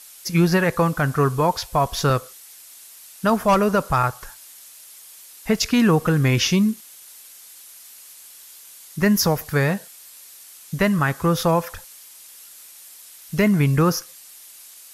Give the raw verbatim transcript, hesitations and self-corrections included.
User account control box pops up. Now follow the path. H key local machine, then software, then Microsoft, then Windows,